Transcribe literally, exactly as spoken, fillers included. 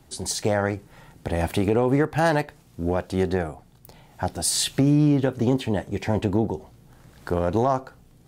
and scary, but after you get over your panic, what do you do? At the speed of the internet, you turn to Google. Good luck.